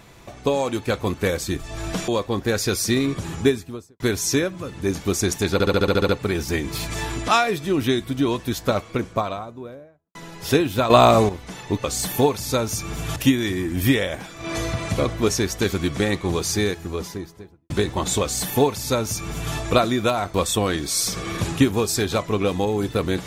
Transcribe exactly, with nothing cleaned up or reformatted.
O que acontece ou acontece assim, desde que você perceba, desde que você esteja presente. Mas de um jeito ou de outro, estar preparado é, seja lá o, as forças que vier. Então que você esteja de bem com você, que você esteja de bem com as suas forças para lidar com ações que você já programou e também